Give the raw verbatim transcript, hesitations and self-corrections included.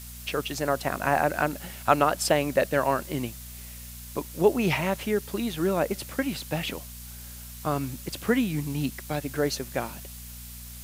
churches in our town. I, I, I'm, I'm not saying that there aren't any. But what we have here, please realize, it's pretty special. Um, it's pretty unique by the grace of God.